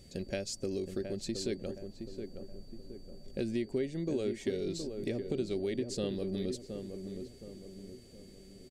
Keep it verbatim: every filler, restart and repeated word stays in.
and pass the low frequency signal. As the equation below shows, the output is a weighted sum of the most